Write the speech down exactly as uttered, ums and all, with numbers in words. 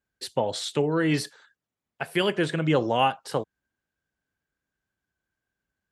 baseball stories. I feel like there's going to be a lot to